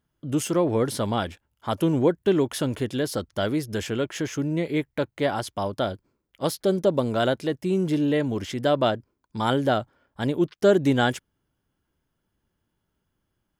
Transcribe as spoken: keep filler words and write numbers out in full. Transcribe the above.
दुसरो व्हड समाज, हातूंत वट्ट लोकसंख्येंतले सत्तावीस दशलक्ष शून्य एक टक्के आस्पावतात, अस्तंत बंगालांतले तीन जिल्हे मुर्शिदाबाद, मालदा आनी उत्तर दिनाज